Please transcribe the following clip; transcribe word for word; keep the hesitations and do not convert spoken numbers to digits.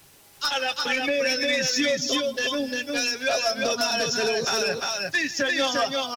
a la primera división donde nunca debió abandonar el celular. Sí, señor.